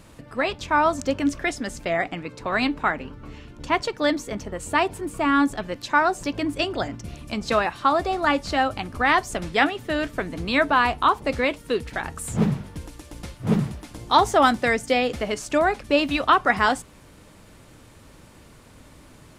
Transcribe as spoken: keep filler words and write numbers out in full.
Great Charles Dickens Christmas Fair and Victorian Party. Catch a glimpse into the sights and sounds of the Charles Dickens England. Enjoy a holiday light show and grab some yummy food from the nearby off-the-grid food trucks. Also on Thursday, the historic Bayview Opera House